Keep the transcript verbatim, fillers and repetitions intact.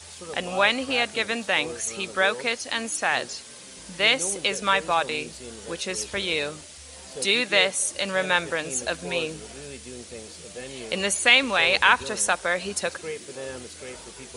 And when he had given thanks, he broke it and said, "This is my body, which is for you. Do this in remembrance of me." In the same way, after supper, he took